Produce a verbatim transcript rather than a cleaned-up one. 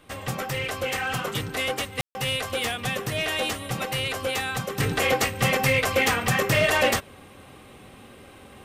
जिथे जिथे देखिया मैं तेरा ही रूप देखिया, जिथे जिथे देखिया मैं तेरा ही।